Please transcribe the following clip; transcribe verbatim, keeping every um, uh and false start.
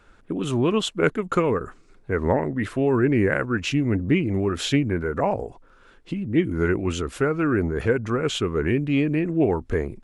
It was a little speck of color, and long before any average human being would have seen it at all, he knew that it was a feather in the headdress of an Indian in war paint.